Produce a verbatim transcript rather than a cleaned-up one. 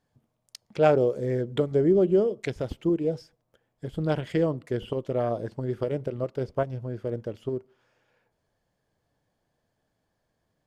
Claro, eh, donde vivo yo, que es Asturias, es una región que es otra, es muy diferente. El norte de España es muy diferente al sur.